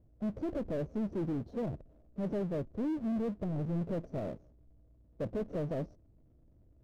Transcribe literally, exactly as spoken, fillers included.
A typical C C D chip has over three hundred thousand pixels. The pixels are